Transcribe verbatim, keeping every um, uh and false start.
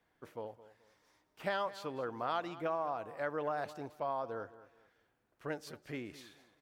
Counselor, mighty God, everlasting Father, Prince of Peace.